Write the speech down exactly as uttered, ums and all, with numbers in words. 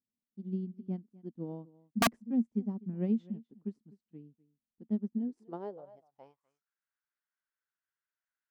He leaned against the door and expressed his admiration of the Christmas tree, but there was no smile on his face.